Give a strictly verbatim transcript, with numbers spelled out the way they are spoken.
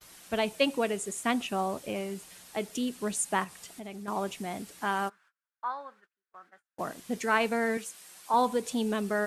But I think what is essential is a deep respect and acknowledgement of all of the people in this sport, the drivers, all of the team members,